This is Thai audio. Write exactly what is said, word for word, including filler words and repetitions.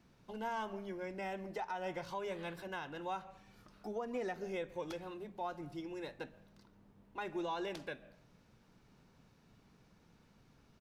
ข้างหน้ามึงอยู่ไงแนนมึงจะอะไรกับเขาอย่างนั้นขนาดนั้นวะกูว่าเนี่ยแหละคือเหตุผลเลยทำให้พี่ปอถึงทิ้งมึงเนี่ยแต่ไม่กูล้อเล่นแต่